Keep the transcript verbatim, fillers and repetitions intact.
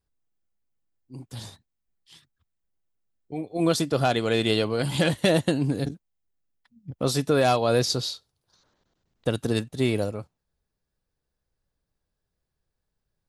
Un, un osito Haribo, le diría yo. Porque- Osito de agua de esos. Tr- tr- Trígado.